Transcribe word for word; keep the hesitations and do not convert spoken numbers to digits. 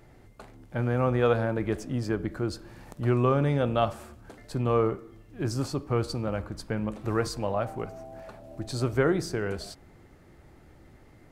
And then on the other hand, it gets easier because you're learning enough to know, is this a person that I could spend the rest of my life with? Which is a very serious